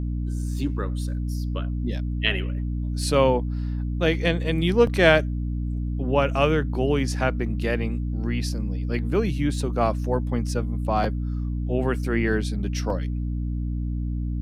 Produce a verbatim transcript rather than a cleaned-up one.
zero sense. But yeah, anyway. So, like, and, and you look at what other goalies have been getting recently. Like, Ville Husso got four point seven five over three years in Detroit.